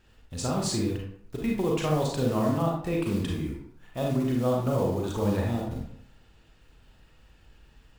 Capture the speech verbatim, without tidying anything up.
As I see it, the people of Charleston are not taking to you, and we do not know what is going to happen.